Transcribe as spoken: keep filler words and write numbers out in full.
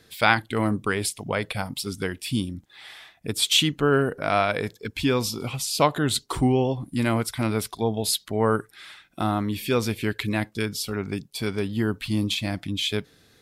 facto embrace the Whitecaps as their team. It's cheaper. Uh, it appeals. Soccer's cool. You know, it's kind of this global sport. Um, you feel as if you're connected sort of the, to the European Championship.